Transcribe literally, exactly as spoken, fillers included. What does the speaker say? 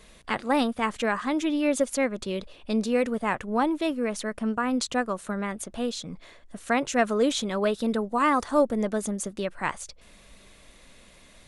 At length, after a hundred years of servitude, endured without one vigorous or combined struggle for emancipation, the French Revolution awakened a wild hope in the bosoms of the oppressed.